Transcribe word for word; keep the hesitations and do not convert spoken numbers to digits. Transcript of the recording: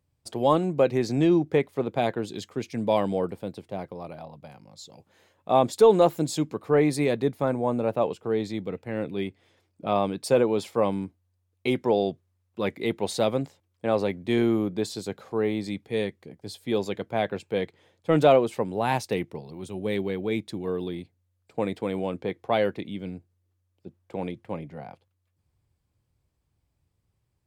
one, but his new pick for the Packers is Christian Barmore, defensive tackle out of Alabama. So um, still nothing super crazy. I did find one that I thought was crazy, but apparently um, it said it was from April, like April seventh. And I was like, dude, this is a crazy pick. Like, this feels like a Packers pick. Turns out it was from last April. It was a way, way, way too early twenty twenty-one pick prior to even the twenty twenty draft.